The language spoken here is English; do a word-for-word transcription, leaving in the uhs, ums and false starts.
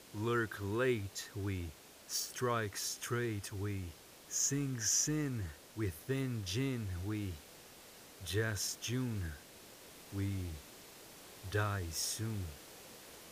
Lurk late we, strike straight we, sing sin within gin we, just June, we die soon.